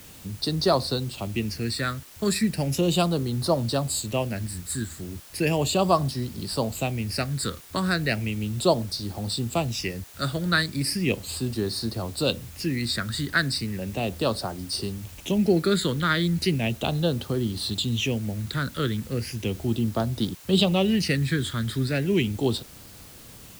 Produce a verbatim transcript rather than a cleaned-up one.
尖叫声传遍车厢，后续同车厢的民众将持刀男子制服，最后消防局移送三名伤者，包含两名民众及洪姓犯嫌，而洪男疑似有思觉失调症，至于详细案情仍待调查厘清。中国歌手那英近来担任推理实境秀《萌探二零二四》的固定班底，没想到日前却传出在录影过程